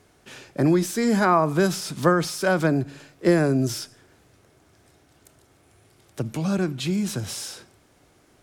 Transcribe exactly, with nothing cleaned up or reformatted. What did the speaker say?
And we see how this verse seven ends. The blood of Jesus